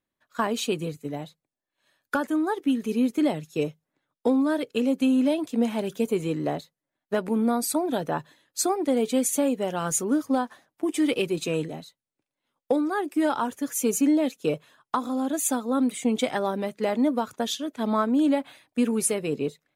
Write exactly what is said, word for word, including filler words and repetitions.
xahiş edirdilər. Qadınlar bildirirdilər ki, onlar elə deyilən kimi hərəkət edirlər və bundan sonra da son dərəcə səy və razılıqla bu cür edəcəklər. Onlar güya artıq sezirlər ki, ağaları sağlam düşüncə əlamətlərini vaxtaşırı tamamilə biruzə verir